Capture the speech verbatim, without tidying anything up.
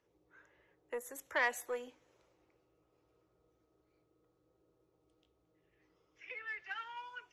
This is Presley. Taylor, don't!